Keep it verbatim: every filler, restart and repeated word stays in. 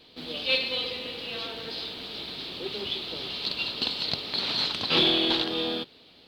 You can't go to the T R. Wait till she comes.